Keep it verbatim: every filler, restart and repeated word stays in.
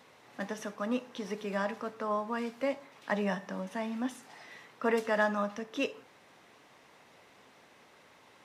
またそこに気づきがあることを覚えてありがとうございます。これからの時